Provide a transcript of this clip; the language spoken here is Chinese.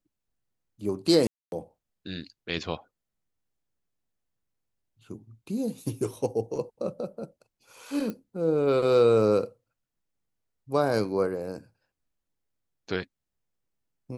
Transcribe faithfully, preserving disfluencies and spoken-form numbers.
有电油。嗯，没错。有电油。呃，外国人。对。